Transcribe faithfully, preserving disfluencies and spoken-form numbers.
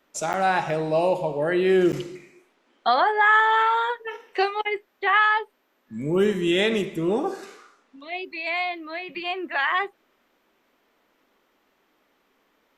Sara, hello, how are you? Hola, ¿cómo estás? Muy bien, ¿y tú? Muy bien, muy bien, gracias.